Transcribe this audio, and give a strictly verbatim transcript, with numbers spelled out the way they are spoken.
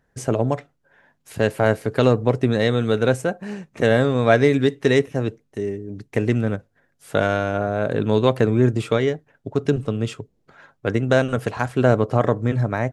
لسه العمر في في في كالر بارتي من ايام المدرسه. تمام. وبعدين البت لقيتها بت... بتكلمني انا. فالموضوع كان ويرد شويه وكنت مطنشه. بعدين بقى انا في الحفله بتهرب منها معاك.